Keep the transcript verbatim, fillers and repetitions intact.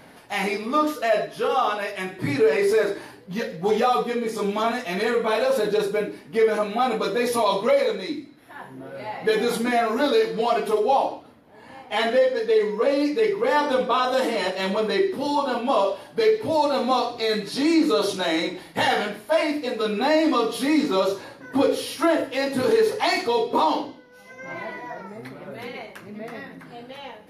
And he looks at John and Peter and he says, will y'all give me some money? And everybody else had just been giving him money, but they saw a greater need. That this man really wanted to walk. And they, they, raised, they grabbed him by the hand, and when they pulled him up, they pulled him up in Jesus' name, having faith in the name of Jesus, put strength into his ankle bone. Amen. Amen. Amen.